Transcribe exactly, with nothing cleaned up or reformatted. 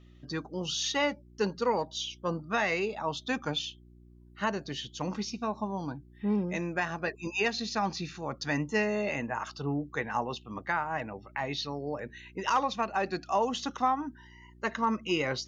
natuurlijk ontzettend trots, want wij als Tukkers hadden dus het Songfestival gewonnen. Hmm. En wij hebben in eerste instantie voor Twente en de Achterhoek en alles bij elkaar en over IJssel en alles wat uit het oosten kwam, dat kwam eerst.